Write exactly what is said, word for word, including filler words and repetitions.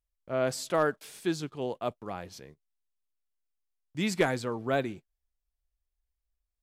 uh, start physical uprising. These guys are ready.